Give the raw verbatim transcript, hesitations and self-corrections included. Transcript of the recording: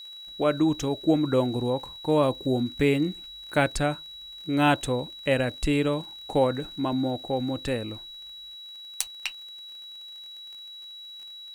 waduto kuom dongruok koa kuom piny kata ng'ato e ratiro kod mamoko motelo.